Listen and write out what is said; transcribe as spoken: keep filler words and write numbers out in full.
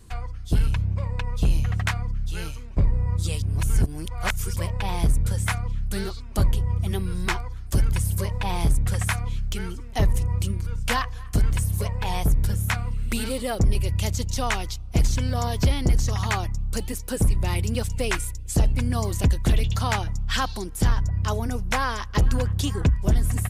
Yeah, yeah, yeah, yeah. You want some wet ass pussy? Bring a bucket and a mop. Put this wet ass pussy. Give me everything you got. Put this wet ass pussy. Beat it up, nigga, catch a charge. Extra large and extra hard. Put this pussy right in your face. Swipe your nose like a credit card. Hop on top, I wanna ride. I do a giggle, rolling some